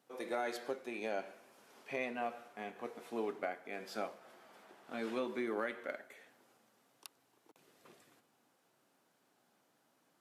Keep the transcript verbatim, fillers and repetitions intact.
The guys put the uh, pan up and put the fluid back in, so I will be right back.